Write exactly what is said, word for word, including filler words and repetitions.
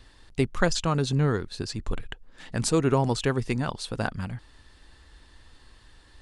They pressed on his nerves, as he put it, and so did almost everything else, for that matter.